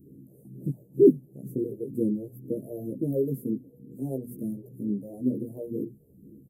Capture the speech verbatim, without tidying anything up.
That's a little bit generous, but uh, no, listen, I understand, and uh, I'm not going to hold it